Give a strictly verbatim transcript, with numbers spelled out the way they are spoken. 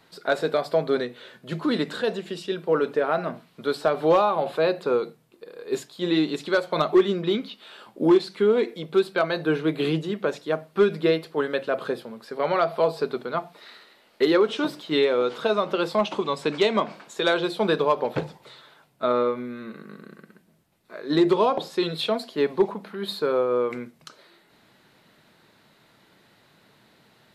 à cet instant donné. Du coup, il est très difficile pour le Terran de savoir, en fait, euh, est-ce qu'il est, est-ce qu'il va se prendre un all-in blink ou est-ce qu'il peut se permettre de jouer greedy parce qu'il y a peu de gates pour lui mettre la pression. Donc c'est vraiment la force de cet opener. Et il y a autre chose qui est euh, très intéressant, je trouve, dans cette game, c'est la gestion des drops, en fait. Euh, les drops, c'est une science qui est beaucoup plus... Euh,